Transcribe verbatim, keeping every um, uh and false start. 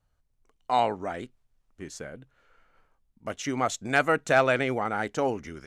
"All right," he said, "but you must never tell anyone I told you